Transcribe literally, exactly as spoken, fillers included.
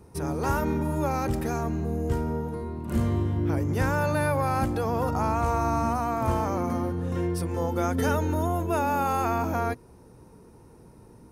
Salam buat kamu, hanya lewat doa. Semoga kamu bahagia.